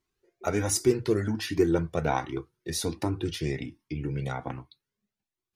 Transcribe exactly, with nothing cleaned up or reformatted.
Aveva spento le luci del lampadario e soltanto i ceri illuminavano.